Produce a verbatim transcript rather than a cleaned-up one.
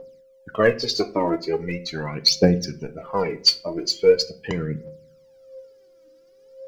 The greatest authority on meteorites stated that the height of its first appearance